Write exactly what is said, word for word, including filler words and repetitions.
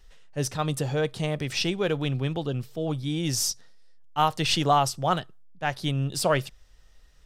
has come into her camp. If she were to win Wimbledon four years after she last won it back in, sorry,